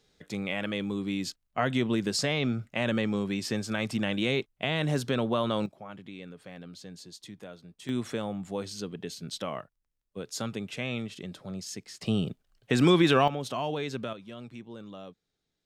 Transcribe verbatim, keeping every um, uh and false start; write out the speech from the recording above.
directing anime movies, arguably the same anime movie since nineteen ninety-eight, and has been a well-known quantity in the fandom since his two thousand two film Voices of a Distant Star. But something changed in twenty sixteen. His movies are almost always about young people in love,